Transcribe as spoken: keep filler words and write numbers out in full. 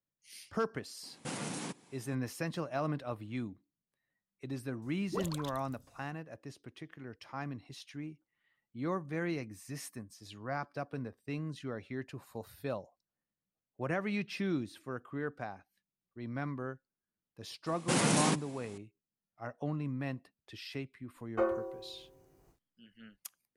Purpose is an essential element of you. It is the reason you are on the planet at this particular time in history. Your very existence is wrapped up in the things you are here to fulfill. Whatever you choose for a career path, remember, the struggles along the way are only meant to shape you for your purpose. Mm-hmm.